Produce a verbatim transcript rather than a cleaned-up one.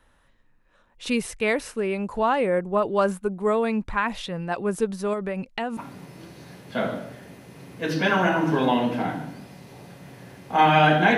She scarcely inquired what was the growing passion that was absorbing every. So, it's been around for a long time. Uh,